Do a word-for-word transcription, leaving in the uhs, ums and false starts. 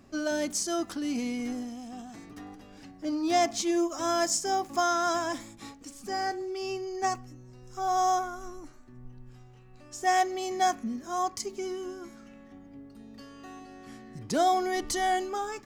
Light so clear, and yet you are so far. Does that mean nothing at all? Does that mean nothing at all to you? You don't return my